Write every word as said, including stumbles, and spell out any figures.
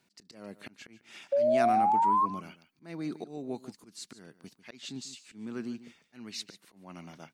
to Darrow Country, and Yanana Budrigomara. May we all walk with good spirit, with patience, humility, and respect for one another.